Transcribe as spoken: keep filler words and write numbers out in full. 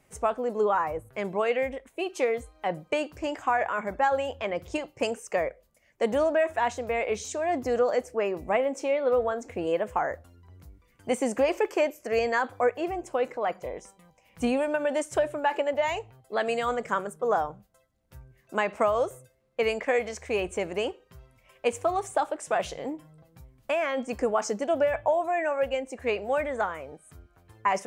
sparkly blue eyes. Embroidered features a big pink heart on her belly and a cute pink skirt. The Doodle Bear Fashion Bear is sure to doodle its way right into your little one's creative heart. This is great for kids three and up or even toy collectors. Do you remember this toy from back in the day? Let me know in the comments below. My pros: it encourages creativity, it's full of self-expression, and you can watch the Doodle Bear over and over again to create more designs. As